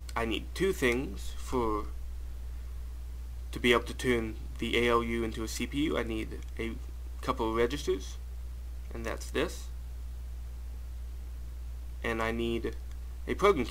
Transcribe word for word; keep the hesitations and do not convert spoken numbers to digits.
I need two things for to be able to turn the A L U into a C P U. I need a couple of registers, and that's this. And I need a program